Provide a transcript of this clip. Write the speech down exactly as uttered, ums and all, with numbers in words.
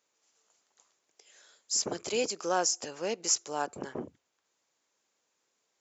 смотреть глаз тв бесплатно